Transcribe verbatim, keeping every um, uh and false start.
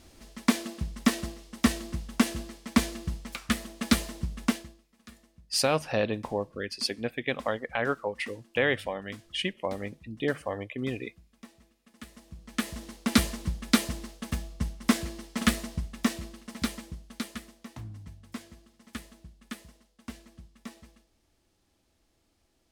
South Head incorporates a significant agricultural, dairy farming, sheep farming, and deer farming community.